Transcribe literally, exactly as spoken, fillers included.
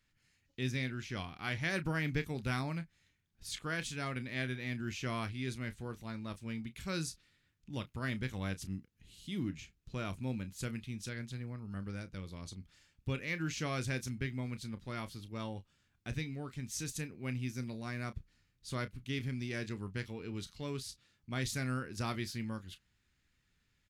is Andrew Shaw. I had Brian Bickle down, scratched it out, and added Andrew Shaw. He is my fourth line left wing because, look, Brian Bickle had some huge playoff moments. seventeen seconds, anyone remember that? That was awesome. But Andrew Shaw has had some big moments in the playoffs as well. I think more consistent when he's in the lineup. So I gave him the edge over Bickle. It was close. My center is obviously Marcus.